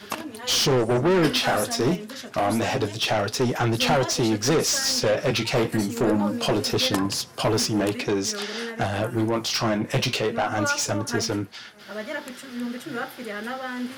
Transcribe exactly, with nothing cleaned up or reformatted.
Sure, well, we're a charity. I'm the head of the charity, and the charity exists to educate and inform politicians, policymakers. Uh, we want to try and educate about anti-Semitism.